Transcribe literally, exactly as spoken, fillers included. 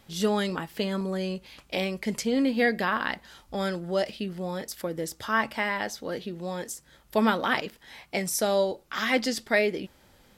join my family and continue to hear God on what he wants for this podcast, what he wants for my life. And so I just pray that